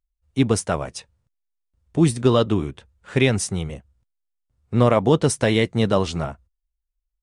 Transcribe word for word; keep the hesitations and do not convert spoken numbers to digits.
и бастовать. Пусть голодуют, хрен с ними. Но работа стоять не должна.